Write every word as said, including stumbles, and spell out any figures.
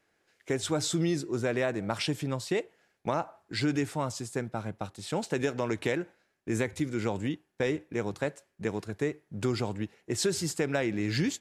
qu'elle soit soumise aux aléas des marchés financiers. Moi, je défends un système par répartition, c'est-à-dire dans lequel les actifs d'aujourd'hui payent les retraites des retraités d'aujourd'hui. Et ce système-là, il est juste.